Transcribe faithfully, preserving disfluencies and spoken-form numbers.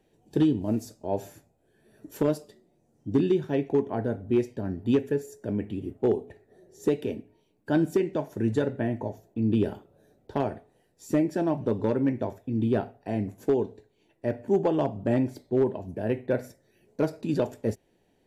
three months off. First, Delhi High Court order based on D F S committee report. Second, consent of Reserve Bank of India. Third, sanction of the Government of India. And fourth, approval of bank's board of directors, trustees of S